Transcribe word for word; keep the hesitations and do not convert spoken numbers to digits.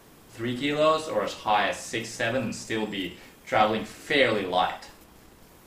three kilos or as high as six, seven and still be traveling fairly light.